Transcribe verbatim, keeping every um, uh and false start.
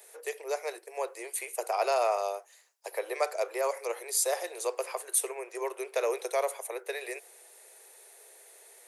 تكنو ده احنا الاتنين مودين فيه، فتعالى اكلمك قبليها واحنا رايحين الساحل نظبط حفلة سولومون دي برضو، انت لو انت تعرف حفلات تاني اللي انت